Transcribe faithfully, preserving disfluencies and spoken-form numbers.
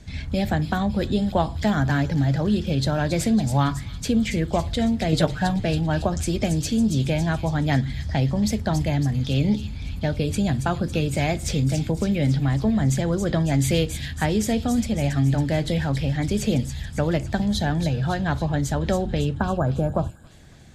呢一份包括英國、加拿大同埋土耳其在內嘅聲明話，簽署國將繼續向被外國指定遷移嘅阿富汗人提供適當嘅文件。有幾千人，包括記者、前政府官員同埋公民社會活動人士，喺西方撤離行動嘅最後期限之前，努力登上離開阿富汗首都被包圍嘅國